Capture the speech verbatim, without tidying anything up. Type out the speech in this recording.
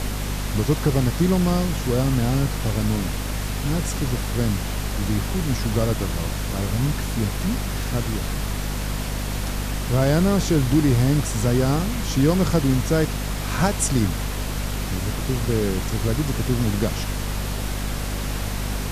בזאת כוונתי לומר שהוא היה מעט פרנוי, מעט סכיזופרן, ובייחוד משוגע לדבר, רעיון כפייתי חד יחד. רעיינה של דולי הנקס זה היה שיום אחד הוא ימצא את הצליל, זה כתוב, צריך להגיד, זה כתוב מודגש.